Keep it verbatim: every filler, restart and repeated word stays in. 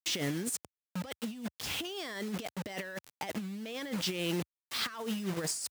emotions, but you can get better at managing how you respond